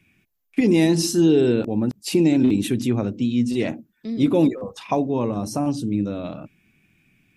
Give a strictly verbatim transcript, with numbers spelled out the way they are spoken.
去年是我们青年领袖计划的第一届，嗯、一共有超过了三十名的